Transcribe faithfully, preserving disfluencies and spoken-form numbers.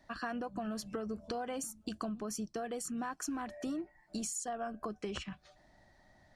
trabajando con los productores y compositores Max Martin y Savan Kotecha.